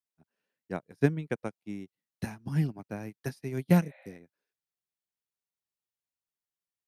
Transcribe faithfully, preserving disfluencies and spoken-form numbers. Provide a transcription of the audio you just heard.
Ja ja se, minkä takia tämä maailma, tää ei tässä ei ole järkeä.